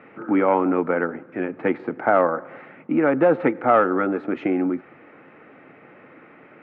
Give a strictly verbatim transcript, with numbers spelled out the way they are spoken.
We all know better, and it takes the power. You know, it does take power to run this machine. We